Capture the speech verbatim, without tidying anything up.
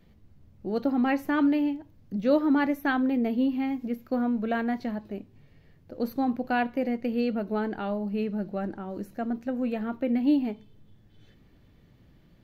वो तो हमारे सामने है। जो हमारे सामने नहीं है, जिसको हम बुलाना चाहते हैं, तो उसको हम पुकारते रहते, हे भगवान आओ, हे भगवान आओ। इसका मतलब वो यहाँ पे नहीं है।